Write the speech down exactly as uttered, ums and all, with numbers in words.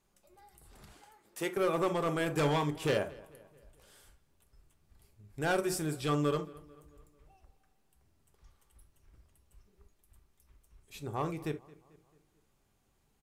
Tekrar adam aramaya devam ki. Neredesiniz canlarım? Şimdi hangi tep...